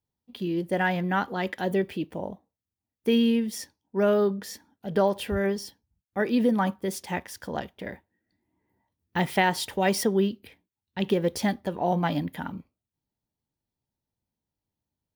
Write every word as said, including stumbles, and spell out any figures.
you that I am not like other people, thieves, rogues, adulterers, or even like this tax collector. I fast twice a week. I give a tenth of all my income.